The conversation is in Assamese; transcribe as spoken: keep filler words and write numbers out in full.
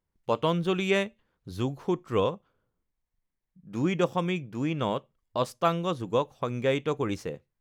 পতঞ্জলীয়ে যোগসূত্ৰ দুই দশমিক দুই ন ত অষ্টাংগ যোগক সংজ্ঞায়িত কৰিছে